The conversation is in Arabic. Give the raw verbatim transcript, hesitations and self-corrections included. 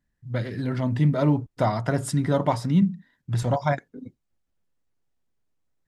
بقى الارجنتين بقاله بتاع ثلاث سنين كده، اربع سنين بصراحه.